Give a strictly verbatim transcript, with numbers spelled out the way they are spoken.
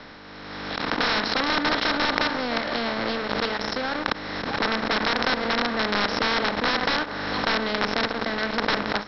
Bueno, somos muchos grupos de, eh, de investigación. Por nuestra parte tenemos la Universidad de La Plata con el Centro Tecnológico de